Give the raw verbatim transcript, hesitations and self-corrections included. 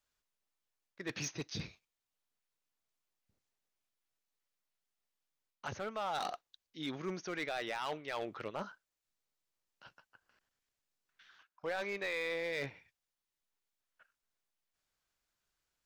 근데 비슷했지. 아, 설마, 이 울음소리가 야옹야옹 그러나? 고양이네.